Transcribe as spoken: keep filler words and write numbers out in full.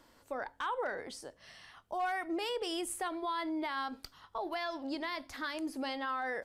for hours. Or maybe someone, uh, oh well, you know, at times when our